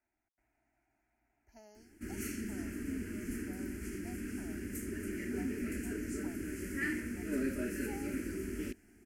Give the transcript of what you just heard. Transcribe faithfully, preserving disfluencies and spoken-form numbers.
Pay and pray, stay and pray, play and swim.